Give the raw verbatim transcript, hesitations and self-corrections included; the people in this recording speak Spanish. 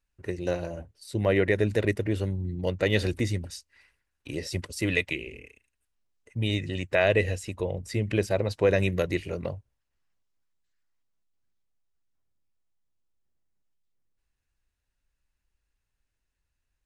que la, su mayoría del territorio son montañas altísimas y es imposible que militares así con simples armas puedan invadirlo, ¿no?